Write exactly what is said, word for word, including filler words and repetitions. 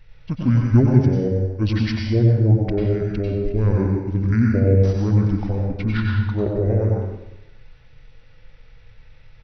Technically, Yonavon is just one more dog-eat-dog planet with an A-bomb for any of the competition you drop behind.